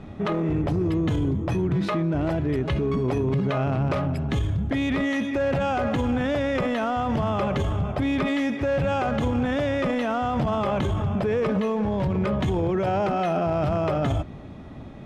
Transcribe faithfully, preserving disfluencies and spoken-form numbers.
বন্ধু করিস না রে তোরা, পীড়িতের আগুনে আমার, পীড়িতের আগুনে আমার দেহ মন পোড়া।